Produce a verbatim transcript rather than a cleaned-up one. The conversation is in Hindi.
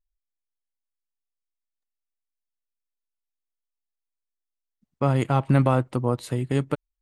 भाई आपने बात तो बहुत सही कही।